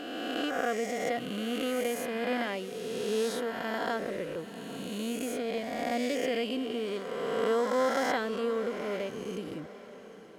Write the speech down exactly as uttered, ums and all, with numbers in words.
ഈ പ്രവചിച്ച നീതിയുടെ സൂര്യനായി യേശു കണക്കാക്കപ്പെട്ടു. നീതി സൂര്യൻ തൻ്റെ ചിറകിൻ കീഴിൽ ലോകോപശാന്തിയോടുകൂടെ ഉദിക്കും.